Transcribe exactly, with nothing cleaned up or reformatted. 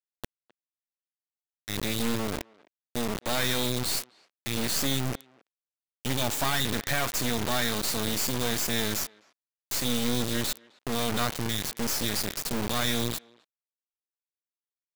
and then you do BIOS, and you see, you're gonna find the path to your BIOS. So you see where it says C users, P L documents, B C S X two BIOS.